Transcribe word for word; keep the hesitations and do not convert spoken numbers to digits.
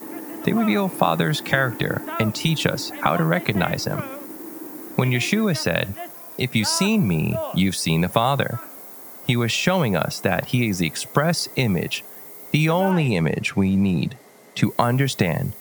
They reveal Father's character and teach us how to recognize him. When Yeshua said, "If you've seen me, you've seen the Father," he was showing us that he is the express image, the only image we need to understand